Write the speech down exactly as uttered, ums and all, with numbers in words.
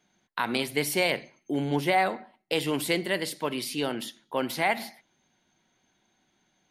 A més de ser un museu, és un centre d'exposicions, concerts